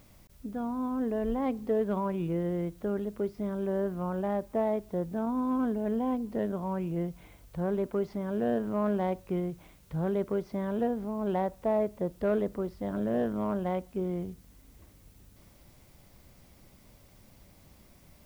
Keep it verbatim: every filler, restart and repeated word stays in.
Dans le lac de Grandlieu, tous les poussins levant la tête. Dans le lac de Grandlieu, tous les poussins levant la queue. Tous les poussins levant la tête, tous les poussins levant la queue.